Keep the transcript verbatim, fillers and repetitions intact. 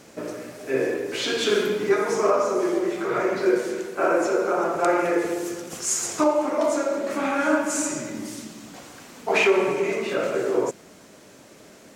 Przy czym ja pozwalam sobie mówić, kochani, że ta recepta nam daje sto procent gwarancji osiągnięcia tego